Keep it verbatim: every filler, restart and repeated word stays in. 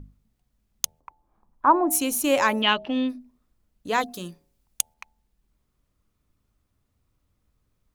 Amu siesie anyakun yakin